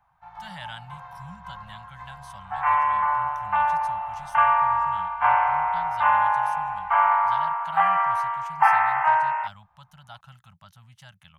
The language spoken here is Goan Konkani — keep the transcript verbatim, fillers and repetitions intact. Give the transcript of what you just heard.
त्या हेरांनी खून तज्ञांकडल्यान सल्लो घेतलो पूण खुनाची चवकशी सुरू करूंक ना आनी कोर्टाक जामिनाचेर सोडलो जाल्यार क्राउन प्रॉसिक्युशन सेवेन ताचेर आरोपपत्र दाखल करपाचो विचार केलो.